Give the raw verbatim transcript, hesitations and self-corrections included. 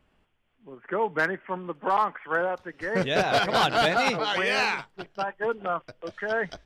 Let's go, Benny from the Bronx, right out the gate. Yeah, come on, Benny. Oh, yeah. It's not good enough. Okay.